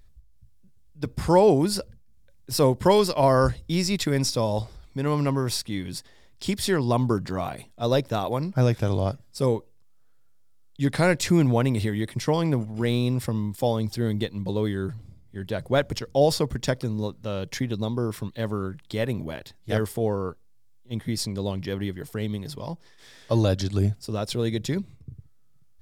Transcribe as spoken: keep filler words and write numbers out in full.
The pros, so pros are easy to install, minimum number of S K Us, keeps your lumber dry. I like that one. I like that a lot. So you're kind of two in one-ing it here. You're controlling the rain from falling through and getting below your, your deck wet, but you're also protecting the, the treated lumber from ever getting wet, yep. therefore increasing the longevity of your framing as well. Allegedly. So that's really good too.